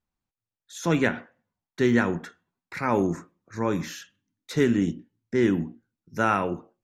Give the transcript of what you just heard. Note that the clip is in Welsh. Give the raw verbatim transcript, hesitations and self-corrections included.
Soia, deuawd, prawf, roes, teulu, byw, ddaw.